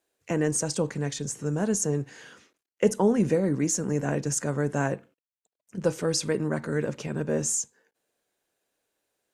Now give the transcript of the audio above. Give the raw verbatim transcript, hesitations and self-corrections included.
and ancestral connections to the medicine, it's only very recently that I discovered that the first written record of cannabis